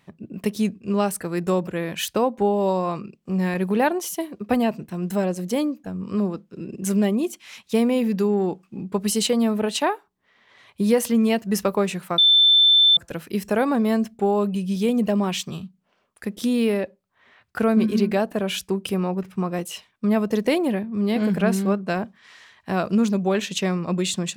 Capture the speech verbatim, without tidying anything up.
Такие ласковые, добрые. Что по, м, регулярности? Понятно, там два раза в день, там, ну вот, м, зубная нить. Я имею в виду, м, по посещениям врача, если нет беспокоящих факторов. И второй момент по гигиене домашней. Какие, кроме Мгм. ирригатора, штуки могут помогать? У меня вот ретейнеры, мне как раз Мгм. вот, да, э, нужно больше, чем обычному